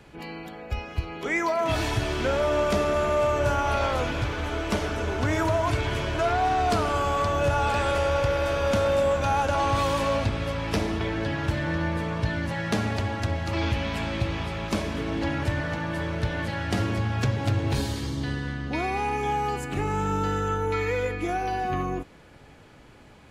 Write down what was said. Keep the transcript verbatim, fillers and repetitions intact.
We won't know love. We won't know love at all. Where else can we go?